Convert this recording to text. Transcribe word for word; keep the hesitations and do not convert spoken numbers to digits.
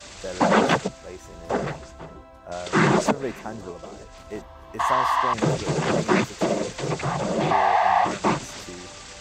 that left place in it. Uh, there's something very tangible about it. It, it sounds strange to get to take your environments to